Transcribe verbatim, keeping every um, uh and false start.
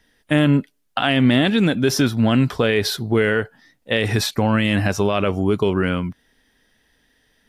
And I imagine that this is one place where a historian has a lot of wiggle room.